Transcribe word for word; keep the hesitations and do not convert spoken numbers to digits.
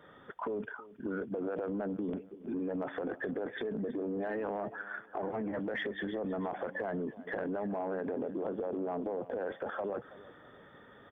کورد بەزەرمەندی لە مەسەلەکە دەرچێت بەدڵنیایەوە ئەوەنیە بەشێکی زۆر لە مافەکانی کە لەو ماوەیەدا لە دوو هەزار و یانزە تا ئێستا خەڵک